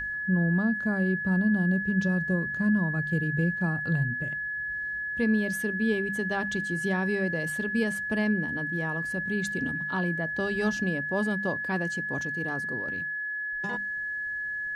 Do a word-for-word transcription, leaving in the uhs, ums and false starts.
Numa kaj Panana Nepinđardo Kanova Keribeka Lenpe. Premijer Srbije Ivica Dačić izjavio je da je Srbija spremna na dijalog sa Prištinom, ali da to još nije poznato kada će početi razgovori.